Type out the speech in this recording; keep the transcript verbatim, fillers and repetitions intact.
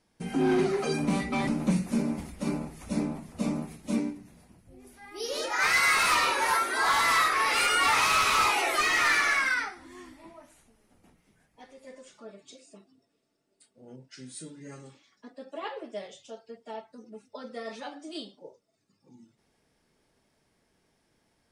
А ти, тату, в школі вчився? О, вчився, Ульяна. А то правда, що ти, тату, був одержав двійку?